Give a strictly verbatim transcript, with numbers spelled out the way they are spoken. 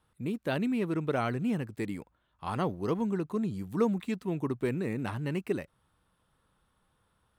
நீ தனிமைய விரும்புற ஆளுன்னு எனக்கு தெரியும், ஆனா உறவுங்களுக்கும் நீ இவ்ளோ முக்கியத்துவம் குடுப்பேன்னு நான் நினைக்கல.